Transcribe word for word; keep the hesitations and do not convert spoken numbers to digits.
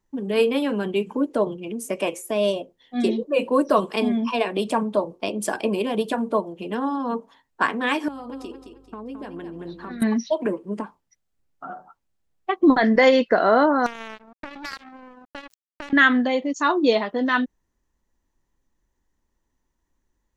Mình đi, nếu như mình đi cuối tuần thì nó sẽ kẹt xe. Ừ. Chị muốn đi cuối tuần em Ừ. hay là đi trong tuần? Tại em sợ, em nghĩ là đi trong tuần thì nó thoải mái hơn á chị. Không biết là mình mình không Ừ. xếp được không ta? Chắc mình đi cỡ thứ năm đi, thứ sáu về hoặc thứ năm